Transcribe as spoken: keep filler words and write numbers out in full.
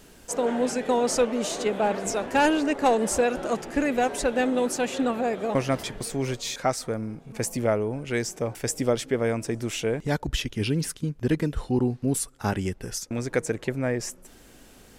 Z tą muzyką osobiście bardzo. Każdy koncert odkrywa przede mną coś nowego. Można się posłużyć hasłem festiwalu, że jest to festiwal śpiewającej duszy. Jakub Siekierzyński, dyrygent chóru Mus Arietes. Muzyka cerkiewna jest